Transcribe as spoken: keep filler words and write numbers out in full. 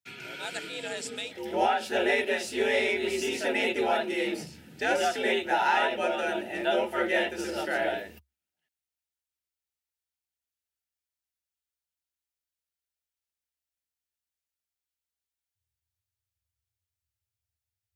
To watch the latest U A A P Season eighty-one games, just click the I button and don't forget to subscribe.